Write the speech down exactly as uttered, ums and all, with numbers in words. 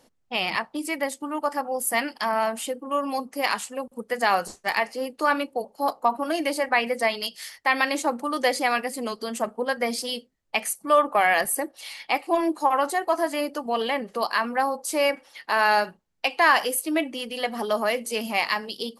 হ্যাঁ, আপনি যে দেশগুলোর কথা বলছেন আহ সেগুলোর মধ্যে আসলে ঘুরতে যাওয়া যায়। আর যেহেতু আমি কখ- কখনোই দেশের বাইরে যাইনি, তার মানে সবগুলো দেশই আমার কাছে নতুন, সবগুলো দেশই এক্সপ্লোর করার আছে। এখন খরচের কথা যেহেতু বললেন, তো আমরা হচ্ছে আহ একটা এস্টিমেট দিয়ে দিলে ভালো হয় যে হ্যাঁ আমি এই